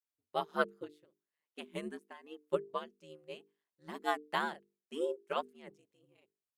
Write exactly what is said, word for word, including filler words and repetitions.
بہت خوش ہوں کہ ہندوستانی فٹ بال ٹیم نے لگاتار تین ٹرافیاں جیتی ہیں۔